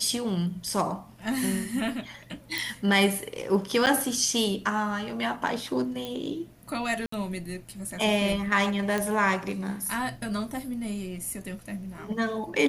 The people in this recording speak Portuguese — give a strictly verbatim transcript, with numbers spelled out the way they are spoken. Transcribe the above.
assisti um só. Hum. Mas o que eu assisti, ai, eu me apaixonei. Qual era o nome do que você É assistiu? Rainha das Lágrimas. Ah, eu não terminei esse, eu tenho que terminar. Não,